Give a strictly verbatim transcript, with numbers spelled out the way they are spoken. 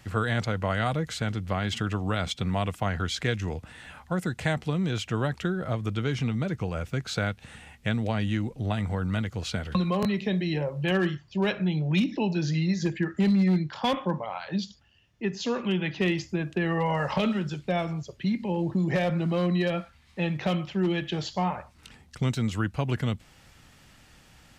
her antibiotics and advised her to rest and modify her schedule. Arthur Kaplan is director of the Division of Medical Ethics at N Y U Langhorne Medical Center. Pneumonia can be a very threatening, lethal disease if you're immune compromised. It's certainly the case that there are hundreds of thousands of people who have pneumonia and come through it just fine. Clinton's Republican